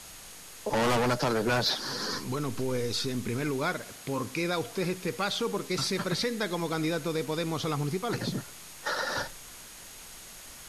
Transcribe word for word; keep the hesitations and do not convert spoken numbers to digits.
Hola, buenas tardes, Blas. Bueno, pues en primer lugar, ¿por qué da usted este paso? ¿Por qué se presenta como candidato de Podemos a las municipales?